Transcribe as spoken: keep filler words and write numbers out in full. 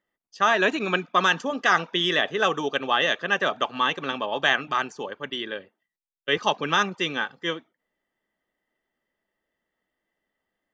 ใช่ แล้วจริง ๆ มันประมาณช่วงกลางปีแหละที่เราดูกันไว้อะ ก็น่าจะแบบดอกไม้กำลังแบบว่าแบน บานสวยพอดีเลย เฮ้ย ขอบคุณมากจริง ๆ อะ คือ